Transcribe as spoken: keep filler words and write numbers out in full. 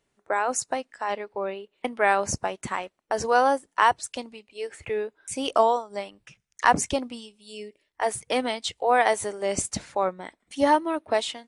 browse by category, and browse by type. As well as apps can be viewed through See All link. Apps can be viewed as image or as a list format. If you have more questions,